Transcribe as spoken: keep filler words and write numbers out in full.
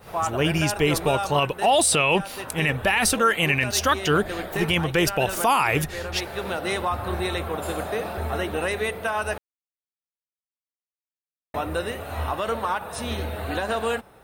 Ladies Baseball Club, also an ambassador and an instructor for the game of baseball five.